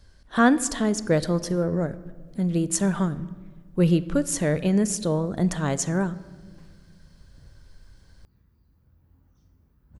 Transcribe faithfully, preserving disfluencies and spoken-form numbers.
Hans ties Gretel to a rope and leads her home, where he puts her in a stall and ties her up.